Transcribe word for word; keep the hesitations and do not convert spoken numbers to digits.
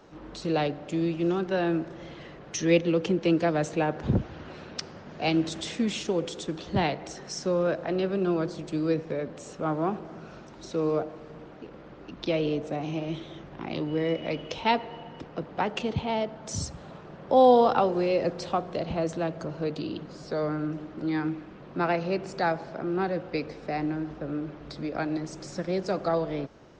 to like do, you know, the dread looking thing cover slap, and too short to plait. So I never know what to do with it. So I wear a cap, a bucket hat, or I wear a top that has like a hoodie. So yeah, my head stuff, I'm not a big fan of them, to be honest.